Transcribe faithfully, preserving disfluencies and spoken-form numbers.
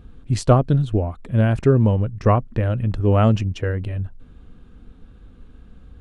He stopped in his walk, and after a moment dropped down into the lounging chair again.